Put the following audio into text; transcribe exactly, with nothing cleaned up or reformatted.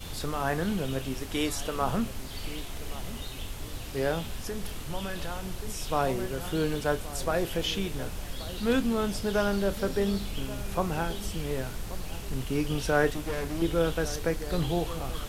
Zum einen, wenn wir diese Geste machen, wir sind momentan zwei, wir fühlen uns als zwei verschiedene. Mögen wir uns miteinander verbinden, vom Herzen her, in gegenseitiger Liebe, Respekt und Hochachtung.